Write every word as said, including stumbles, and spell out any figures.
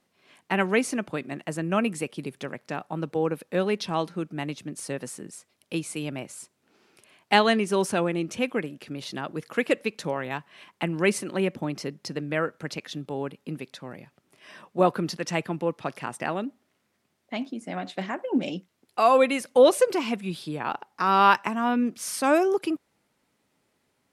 and a recent appointment as a non-executive director on the board of Early Childhood Management Services, E C M S. Ellen is also an Integrity Commissioner with Cricket Victoria and recently appointed to the Merit Protection Board in Victoria. Welcome to the Take On Board podcast, Ellen. Thank you so much for having me. Oh, it is awesome to have you here. Uh, and I'm so looking